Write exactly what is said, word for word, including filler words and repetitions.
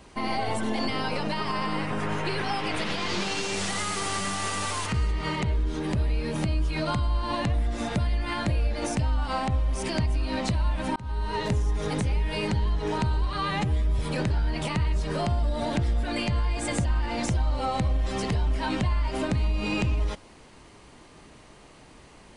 And now you're back. You don't get to get me back. Who do you think you are? Running around leaving scars, collecting your jar of hearts and tearing love apart. You're gonna catch a cold from the ice inside your soul, so don't come back for me.